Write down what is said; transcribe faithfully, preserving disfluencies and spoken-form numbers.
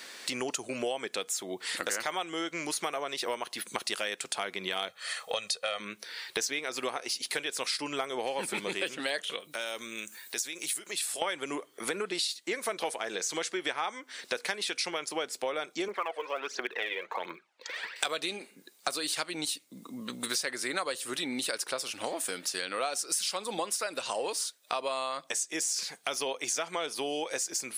die Note Humor mit dazu. Okay. Das kann man mögen, muss man aber nicht, aber macht die, macht die Reihe total genial. Und ähm, deswegen, also du, ich, ich könnte jetzt noch stundenlang über Horrorfilme reden. Ich merke schon. Ähm, deswegen, ich würde mich freuen, wenn du, wenn du dich irgendwann drauf einlässt. Zum Beispiel, wir haben, das kann ich jetzt schon mal so weit spoilern, irgendwann auf unserer Liste wird Alien kommen. Aber den, also ich habe ihn nicht bisher gesehen, aber ich würde ihn nicht als klassischen Horrorfilm zählen, oder? Es ist schon so Monster in the House, aber... Es ist, also ich sag mal so, es ist ein